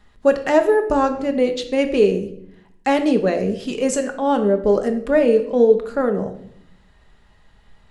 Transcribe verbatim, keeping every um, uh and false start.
Whatever Bogdanich may be, anyway, he is an honourable and brave old colonel.